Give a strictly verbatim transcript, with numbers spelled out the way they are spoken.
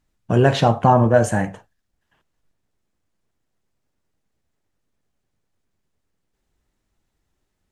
ما اقولكش على الطعم بقى ساعتها.